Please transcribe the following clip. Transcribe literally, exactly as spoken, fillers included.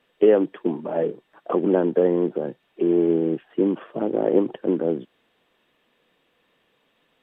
eyamthumbayo akulanda yenzayo eh simfaka emthandazo